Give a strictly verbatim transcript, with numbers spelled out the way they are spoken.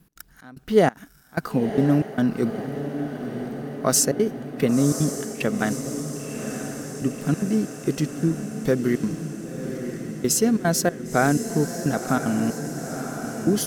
Ampe a aka obi ne nkwa egu. Ɔsɛe paninyi hwɛban. Dupɔn bi etutu pɛbiri mu. Besia Maasa paa no na paano.